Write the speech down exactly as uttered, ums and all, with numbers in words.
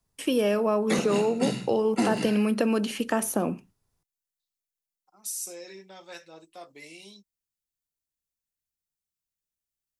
Fiel ao jogo ou tá tendo muita modificação? A série, na verdade, tá bem